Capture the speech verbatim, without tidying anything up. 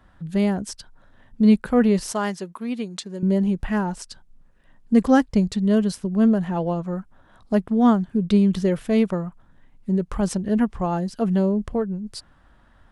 advanced, many courteous signs of greeting to the men he passed. Neglecting to notice the women, however, like one who deemed their favor in the present enterprise of no importance.